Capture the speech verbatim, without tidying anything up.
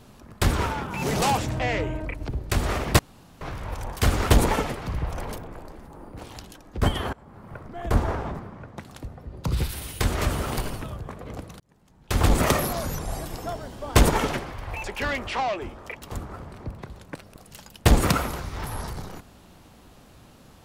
We lost A. Securing Charlie.